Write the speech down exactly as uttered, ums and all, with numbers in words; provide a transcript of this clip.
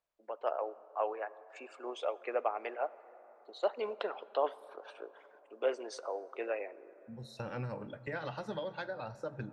وبت أو أو يعني في فلوس أو كده باعملها، تنصحني ممكن أحطها في في في business أو كده يعني؟ بُص، أنا هاقول لك، هي على حسب أول حاجة على حسب ال